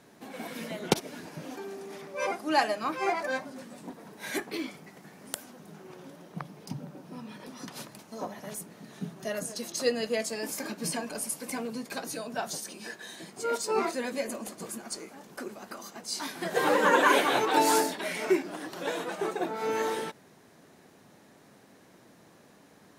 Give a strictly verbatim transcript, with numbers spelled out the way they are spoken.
过来了喏。Dobra, teraz, teraz dziewczyny, wiecie, to jest taka piosenka ze specjalną dedykacją dla wszystkich dziewczyn, które wiedzą, co to znaczy, kurwa, kochać.